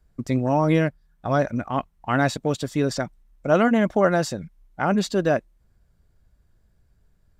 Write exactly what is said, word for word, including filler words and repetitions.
something wrong here? Am I, aren't I supposed to feel this? But I learned an important lesson. I understood that